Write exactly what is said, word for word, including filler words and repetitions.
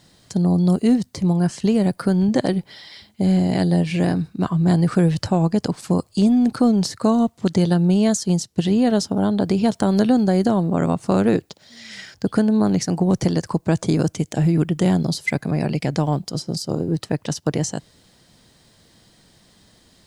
och nå ut till många flera kunder eh, eller ja, människor överhuvudtaget och få in kunskap och dela med sig och inspireras av varandra. Det är helt annorlunda idag än vad det var förut. Då kunde man liksom gå till ett kooperativ och titta hur gjorde den och så försöker man göra likadant och så, så utvecklas på det sättet.